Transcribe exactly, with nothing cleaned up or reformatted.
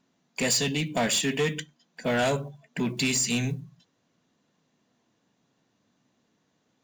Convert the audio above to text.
Cassidy persuaded Kerouac to tease him.